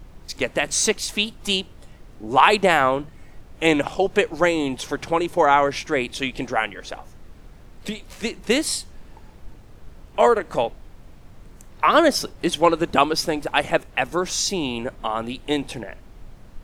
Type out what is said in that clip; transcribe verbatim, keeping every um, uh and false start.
Get that six feet deep, lie down, and hope it rains for twenty-four hours straight so you can drown yourself. The, the, this article, honestly, is one of the dumbest things I have ever seen on the internet.